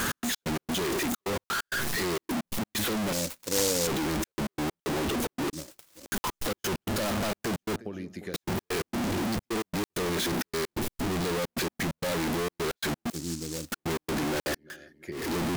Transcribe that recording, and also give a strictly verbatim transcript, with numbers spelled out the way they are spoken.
energetico e questo mostro diventa molto problematico. Faccio tutta la parte geopolitica. Che